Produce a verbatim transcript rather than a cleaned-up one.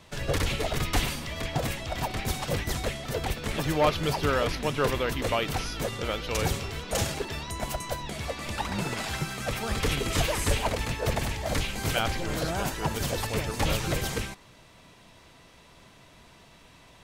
If you watch Mister Uh, Splinter over there, he bites eventually. Master Splinter, Mister Splinter, whatever.